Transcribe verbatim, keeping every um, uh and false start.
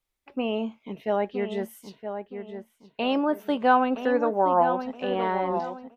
me and feel like you're just and feel like you're just aimlessly going through the world and